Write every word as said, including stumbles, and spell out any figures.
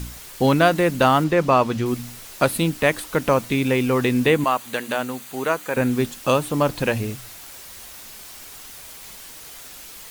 ਉਨ੍ਹਾਂ ਦੇ ਦਾਨ ਦੇ ਬਾਵਜੂਦ ਅਸੀਂ ਟੈਕਸ ਕਟੌਤੀ ਲਈ ਲੋੜੀਂਦੇ ਮਾਪਦੰਡਾਂ ਨੂੰ ਪੂਰਾ ਕਰਨ ਵਿੱਚ ਅਸਮਰਥ ਰਹੇ।